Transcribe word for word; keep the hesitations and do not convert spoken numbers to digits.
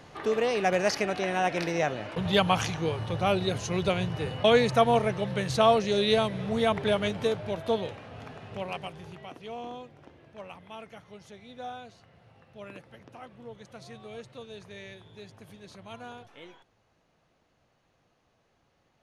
octubre y la verdad es que no tiene nada que envidiarle. Un día mágico, total y absolutamente. Hoy estamos recompensados, yo diría, muy ampliamente por todo. Por la participación, por las marcas conseguidas, por el espectáculo que está siendo esto desde, desde este fin de semana. El